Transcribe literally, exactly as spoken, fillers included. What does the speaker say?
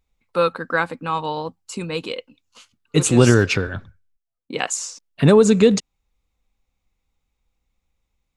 book or graphic novel to make it. It's is, literature. Yes. And it was a good